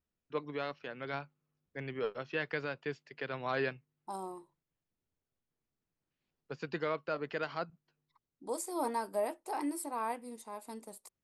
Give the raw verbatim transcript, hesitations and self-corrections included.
برضه بيعرف يعملها، لأن بيبقى فيها كذا تيست كده معين. اه. بس انت جربت قبل كده حد؟ بص، هو انا جربت انس العربي، مش عارفه انت